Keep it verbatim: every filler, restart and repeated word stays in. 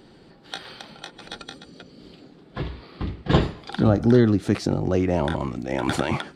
They're like literally fixing to lay down on the damn thing.